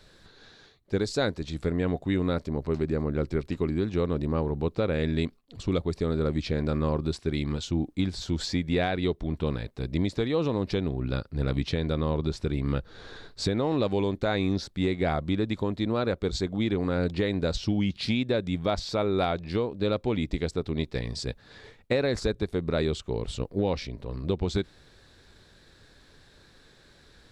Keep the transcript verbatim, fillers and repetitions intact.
Interessante, ci fermiamo qui un attimo, poi vediamo gli altri articoli del giorno di Mauro Bottarelli sulla questione della vicenda Nord Stream su il sussidiario punto net. Di misterioso non c'è nulla nella vicenda Nord Stream, se non la volontà inspiegabile di continuare a perseguire un'agenda suicida di vassallaggio della politica statunitense. Era il sette febbraio scorso, Washington, dopo set-